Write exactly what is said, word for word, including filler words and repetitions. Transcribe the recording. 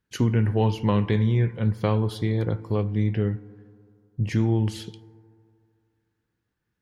Student was mountaineer and fellow Sierra Club leader Jules